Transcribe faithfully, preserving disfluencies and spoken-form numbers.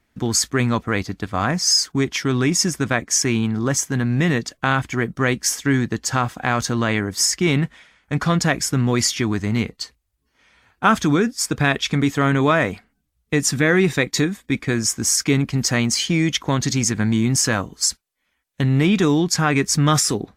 spring-operated device, which releases the vaccine less than a minute after it breaks through the tough outer layer of skin and contacts the moisture within it. Afterwards, the patch can be thrown away. It's very effective because the skin contains huge quantities of immune cells. A needle targets muscle,